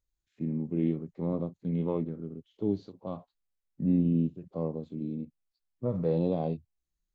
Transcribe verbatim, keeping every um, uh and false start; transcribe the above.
film pure io, perché mi ha dato venire voglia di vedere tutto questo qua di Pierpaolo Pasolini. Va bene, dai.